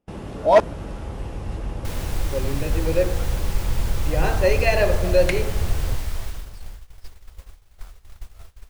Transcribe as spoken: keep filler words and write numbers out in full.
और वसुंधरा जी मुझे यहाँ सही कह रहा है वसुंधरा जी।